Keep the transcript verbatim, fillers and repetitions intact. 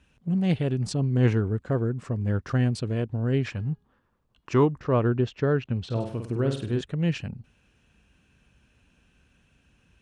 When they had in some measure recovered from their trance of admiration, Job Trotter discharged himself of the rest of his commission.